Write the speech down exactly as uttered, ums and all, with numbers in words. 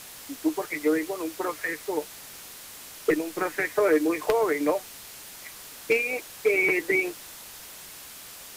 y tú porque yo vengo en un proceso, en un proceso de muy joven, ¿no? Y eh, de